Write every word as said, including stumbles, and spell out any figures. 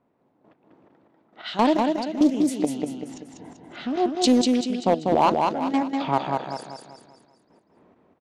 How did I do these things? How do people walk in their cars?